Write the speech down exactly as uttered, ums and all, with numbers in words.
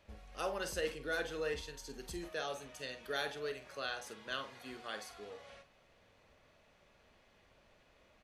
I want to say congratulations to the two thousand ten graduating class of Mountain View High School.